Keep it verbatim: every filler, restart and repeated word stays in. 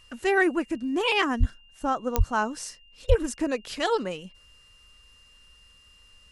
A very wicked man, thought little Klaus. He was gonna kill me.